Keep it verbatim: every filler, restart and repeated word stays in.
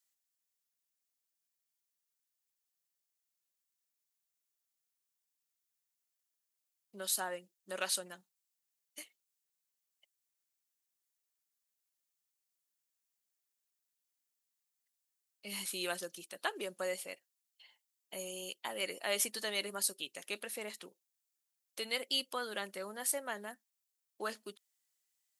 No saben, no razonan. Es así, masoquista. También puede ser. Eh, a ver, a ver si tú también eres masoquista. ¿Qué prefieres tú? ¿Tener hipo durante una semana o escuchar